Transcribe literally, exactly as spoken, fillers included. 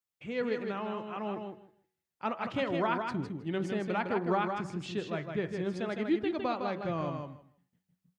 hear it and I don't, I don't, I don't, I can't, I can't rock, rock to it. You know what I'm saying? But I can rock to some shit like this. You know what I'm saying? Like if you think about like um,